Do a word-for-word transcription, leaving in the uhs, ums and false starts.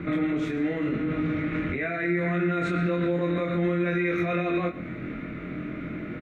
مسلمون يا أيها الناس اتقوا ربكم الذي خلقكم